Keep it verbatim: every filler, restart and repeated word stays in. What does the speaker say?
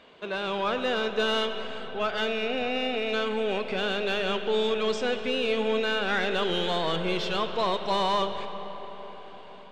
ولدا وأنه كان يقول سفيهنا على الله شططا